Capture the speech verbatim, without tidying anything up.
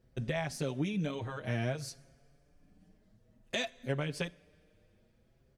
Hadassah, we know her as, eh, everybody say,